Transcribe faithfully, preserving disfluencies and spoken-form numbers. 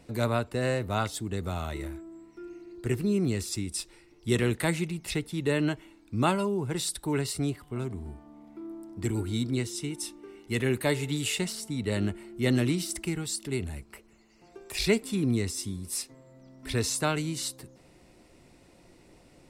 Bhagavate Vásudevája. První měsíc jedl každý třetí den malou hrstku lesních plodů. Druhý měsíc jedl každý šestý den jen lístky rostlinek. Třetí měsíc přestal jíst